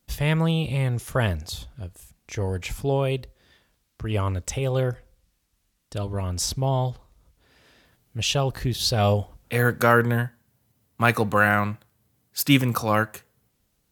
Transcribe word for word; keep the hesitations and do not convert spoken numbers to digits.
family and friends of George Floyd, Breonna Taylor, Delron Small, Michelle Cusseau, Eric Gardner, Michael Brown, Stephen Clark,